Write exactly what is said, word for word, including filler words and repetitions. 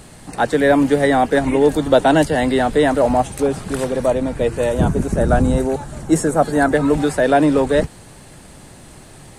आंचल era में जो है यहाँ पे हम लोगों को कुछ बताना चाहेंगे। यहाँ पे यहाँ पे मॉस्टर्स के वगैरह बारे में कैसे है, यहाँ पे जो सैलानी है वो इस हिसाब से यहाँ पे हम लोग जो सैलानी लोग है